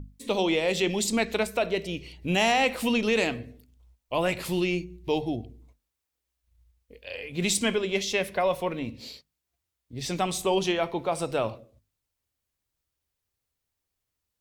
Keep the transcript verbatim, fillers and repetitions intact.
z toho je, že musíme trestat děti ne kvůli lidem, ale kvůli Bohu. Když jsme byli ještě v Kalifornii, když jsem tam sloužil jako kazatel,